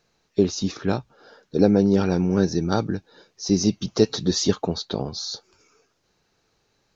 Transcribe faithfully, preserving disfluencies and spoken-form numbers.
Elle siffla, de la manière la moins aimable, ses épithètes de circonstance.